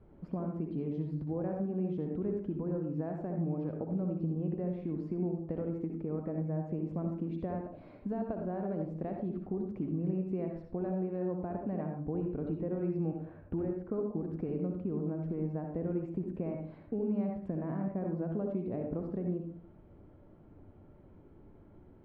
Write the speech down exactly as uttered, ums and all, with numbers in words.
Poslanci tiež zdôraznili, že turecký bojový zásah môže obnoviť niekdajšiu silu teroristickej organizácie Islamský štát. Západ zároveň stratí v kurdských milíciách spoľahlivého partnera v boji proti terorizmu. Turecko kurdské jednotky označuje za teroristické. Únia chce na Ankaru zatlačiť aj prostredníctvom